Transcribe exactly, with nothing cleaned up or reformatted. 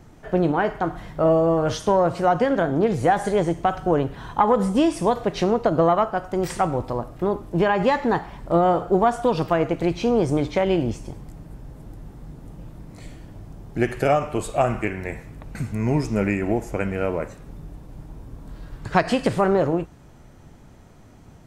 Понимает там, э, что филодендрон нельзя срезать под корень. А вот здесь вот почему-то голова как-то не сработала. Ну, вероятно, э, у вас тоже по этой причине измельчали листья. Плектрантус ампельный. Нужно ли его формировать? Хотите, формируйте.